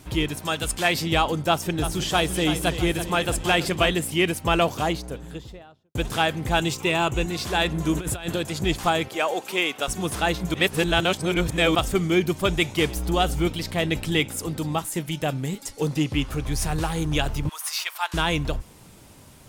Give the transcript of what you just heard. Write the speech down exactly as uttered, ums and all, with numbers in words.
Jedes Mal das gleiche, ja, und das findest du scheiße. Ich sag jedes Mal das gleiche, weil es jedes Mal auch reichte. Recherche betreiben kann ich derbe nicht leiden. Du bist eindeutig nicht Falk, ja okay, das muss reichen. Du Mittelländer, was für Müll du von dir gibst. Du hast wirklich keine Klicks und du machst hier wieder mit. Und die Beat Producer allein, ja, die muss ich hier verneinen, doch